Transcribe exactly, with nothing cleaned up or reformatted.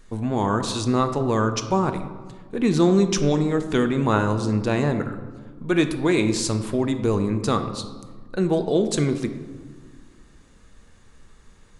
of Mars is not a large body. It is only twenty or thirty miles in diameter, but it weighs some forty billion tons, and will ultimately